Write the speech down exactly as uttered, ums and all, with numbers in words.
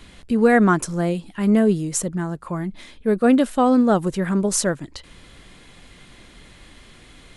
"Beware, Montalais, I know you," said Malicorne. "You are going to fall in love with your humble servant."